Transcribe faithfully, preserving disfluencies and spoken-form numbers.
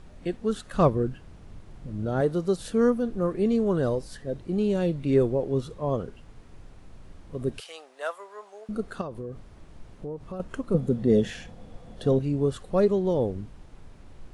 It was covered, and neither the servant nor anyone else had any idea what was on it, for the king never removed the cover or partook of the dish till he was quite alone.